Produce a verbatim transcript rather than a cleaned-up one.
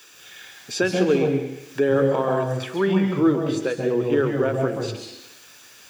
Essentially, there are three groups that you'll hear referenced